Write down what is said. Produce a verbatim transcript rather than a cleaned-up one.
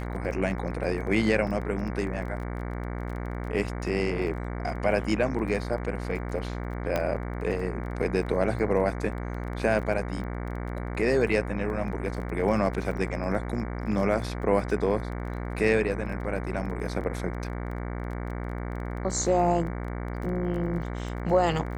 cogerla en contra de Dios. Oye, ya era una pregunta y ven acá. Este, para ti la hamburguesa perfecta, o sea, eh, pues de todas las que probaste, o sea, para ti, ¿qué debería tener una hamburguesa? Porque bueno, a pesar de que no las, no las probaste todas, ¿qué debería tener para ti la hamburguesa perfecta? O sea, mm, bueno,